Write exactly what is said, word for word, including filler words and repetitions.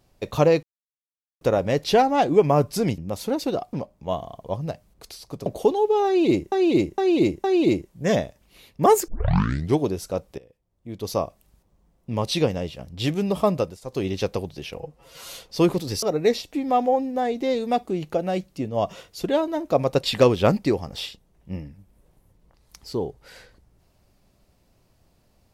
カレー食ったらめっちゃ甘い。うわ、まずみ。まあ、それはそれだ。ま、まあ、わかんない。この場合、はい、はい、はい、ねえ、まず、どこですかって言うとさ、間違いないじゃん。自分の判断で砂糖入れちゃったことでしょ。そういうことです。だからレシピ守んないでうまくいかないっていうのは、それはなんかまた違うじゃんっていうお話。うん。そう。